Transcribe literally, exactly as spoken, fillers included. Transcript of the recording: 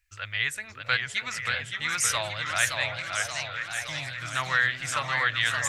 amazing, but he was good. He was solid. I think. He's nowhere. He's still nowhere near this